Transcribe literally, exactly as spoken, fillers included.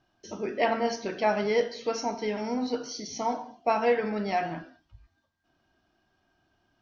Rue Ernest Carrier, soixante et onze, six cents Paray-le-Monial